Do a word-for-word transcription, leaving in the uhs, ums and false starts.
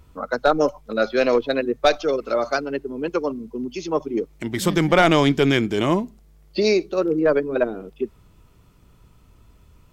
Acá estamos en la ciudad de Nogoyá en el despacho trabajando en este momento con, con muchísimo frío. Empezó temprano, intendente, ¿no? Sí, todos los días vengo a las siete.